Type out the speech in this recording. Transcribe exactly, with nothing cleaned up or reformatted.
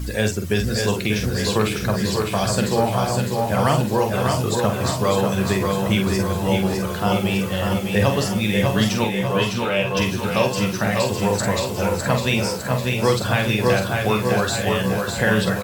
as the business location resource for companies across Central Ohio and around the world as those companies grow and they compete within the global economy. And they help us lead a regional regional strategy that develops and attracts the world's most companies. Companies grows a highly adaptive workforce and prepares our